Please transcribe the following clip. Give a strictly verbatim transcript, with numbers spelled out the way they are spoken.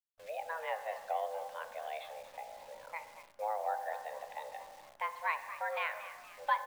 Vietnam has this golden population phase now. More workers than dependents. That's right, for now. But